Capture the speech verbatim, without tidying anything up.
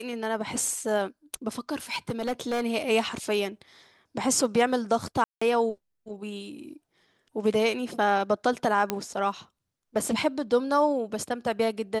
إن أنا باحس بافكّر في احتمالات لا نهائية حرفيًا، باحسّه بيعمل ضغط عليَّ و وبي وبيضايقني، فبطّلت ألعبه الصراحة، بس باحب الدومنة وباستمتع بيها جدًا